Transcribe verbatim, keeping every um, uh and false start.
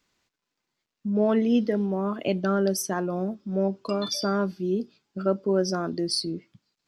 Mon lit de mort est dans le salon, mon corps sans vie reposant dessus.